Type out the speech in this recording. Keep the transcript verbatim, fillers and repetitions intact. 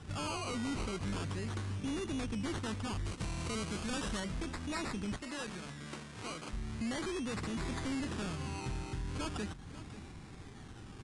All are research methods. You need to make additional talks. So if the throat head sits flush against the door joint. First, measure the distance between the thumbs. Talk to